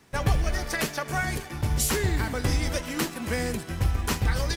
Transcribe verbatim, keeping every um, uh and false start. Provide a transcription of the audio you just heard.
Now what would it take to break? See, I believe that you can bend.